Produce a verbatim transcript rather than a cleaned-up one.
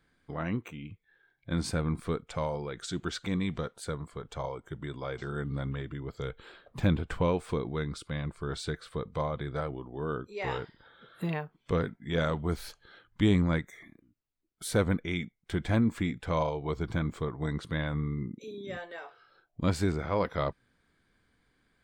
lanky and seven foot tall, like super skinny, but seven foot tall. It could be lighter, and then maybe with a ten to twelve foot wingspan for a six foot body, that would work. Yeah. But, yeah. But yeah, with being like seven, eight to ten feet tall with a ten foot wingspan. Yeah, no. Unless he's a helicopter.